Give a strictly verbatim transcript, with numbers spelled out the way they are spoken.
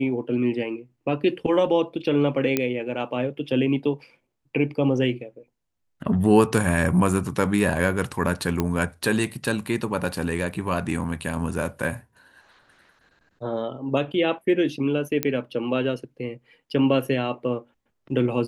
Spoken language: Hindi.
ही होटल मिल जाएंगे। बाकी थोड़ा बहुत तो चलना पड़ेगा ही, अगर आप आए हो तो चले, नहीं तो ट्रिप का मजा ही क्या फिर। वो तो है, मजा तो तभी आएगा अगर थोड़ा चलूंगा, चले कि चल के ही तो पता चलेगा कि वादियों में क्या मजा आता है। हाँ बाकी आप फिर शिमला से फिर आप चंबा जा सकते हैं। चंबा से आप डलहौजी